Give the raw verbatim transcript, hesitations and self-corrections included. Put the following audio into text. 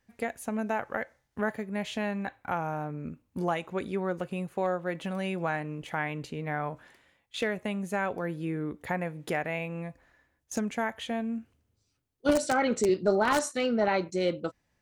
get some of that re- recognition, um, like what you were looking for originally when trying to, you know, share things out? Were you kind of getting some traction? We're starting to. The last thing that I did before